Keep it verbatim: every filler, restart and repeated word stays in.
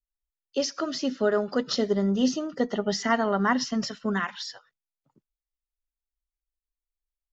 És com si fóra un cotxe grandíssim que travessara la mar sense afonar-se.